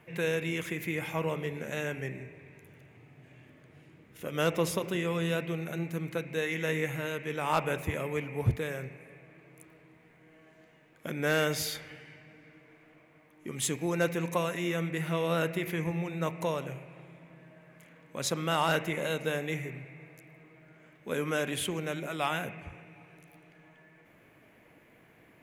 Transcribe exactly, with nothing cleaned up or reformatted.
التاريخ في حرم آمن، فما تستطيع يد أن تمتد إليها بالعبث أو البهتان. الناس يمسكون تلقائيا بهواتفهم النقالة وسماعات آذانهم ويمارسون الألعاب